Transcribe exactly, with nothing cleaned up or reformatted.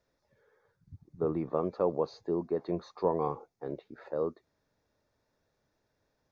The Levanter was still getting stronger, and he felt